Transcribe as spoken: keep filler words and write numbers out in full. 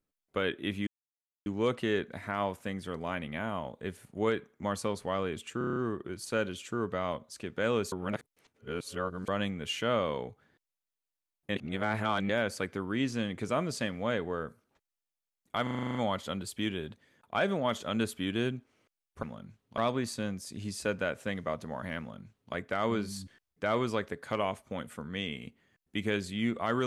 But if you look at how things are lining out, if what Marcellus Wiley is true said is true about Skip Bayless running the show, and if I had, I guess, like the reason, because I'm the same way where I haven't watched Undisputed. I haven't watched Undisputed probably since he said that thing about DeMar Hamlin. Like that was mm. that was like the cutoff point for me, because you I really